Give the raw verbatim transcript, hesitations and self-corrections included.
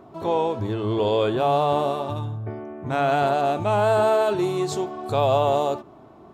Kovilloja, määmäälisukkaat.